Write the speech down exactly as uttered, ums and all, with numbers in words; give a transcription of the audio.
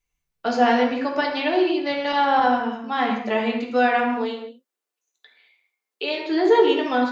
O sea, de mis compañeros y de las maestras, el tipo era muy... Y entonces salí nomás.